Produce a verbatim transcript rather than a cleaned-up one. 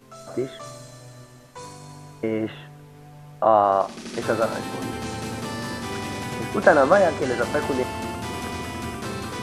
is, és, a, és az aranyból is. És utána a Mayán kér ez a peculiar